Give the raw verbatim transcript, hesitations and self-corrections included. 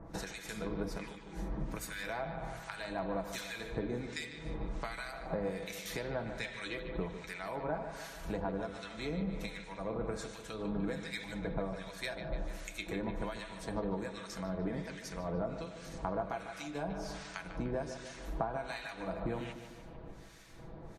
El Servicio Andaluz de Salud procederá a la elaboración del expediente para eh, iniciar el anteproyecto de la obra. Les adelanto también que en el borrador de presupuesto de dos mil veinte, que hemos empezado a negociar y que queremos que vaya al Consejo de Gobierno la semana que viene, también se los adelanto, habrá partidas, partidas para la elaboración